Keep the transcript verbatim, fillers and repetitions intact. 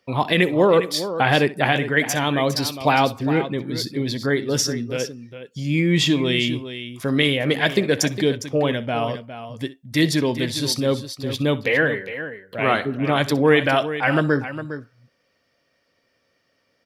And it worked. And it worked. I had a I had a great time. I was just plowed through it, and it was it was a great listen. But usually, for me, I mean, I think that's a good point about the digital. There's just no there's no barrier, right? We don't have to worry about. I remember I remember.